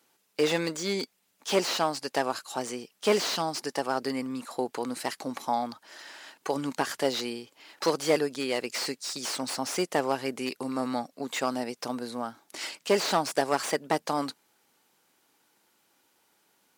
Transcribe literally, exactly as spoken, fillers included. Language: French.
Et je me dis, quelle chance de t'avoir croisé, quelle chance de t'avoir donné le micro pour nous faire comprendre, pour nous partager, pour dialoguer avec ceux qui sont censés t'avoir aidé au moment où tu en avais tant besoin. Quelle chance d'avoir cette battante